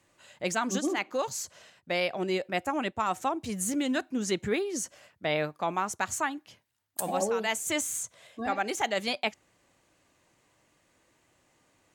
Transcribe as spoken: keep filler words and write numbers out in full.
Exemple, juste mm-hmm. la course, ben on est, mettons, on n'est pas en forme, puis dix minutes nous épuisent, ben on commence par cinq. On ah va oui. se rendre à six. Ouais. À un moment donné, ça devient